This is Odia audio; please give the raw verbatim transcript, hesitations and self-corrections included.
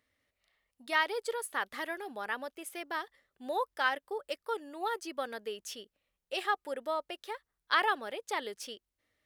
ଗ୍ୟାରେଜ୍‌ର ସାଧାରଣ ମରାମତି ସେବା ମୋ କାର୍‌କୁ ଏକ ନୂଆ ଜୀବନ ଦେଇଛି, ଏହା ପୂର୍ବ ଅପେକ୍ଷା ଆରାମରେ ଚାଲୁଛି!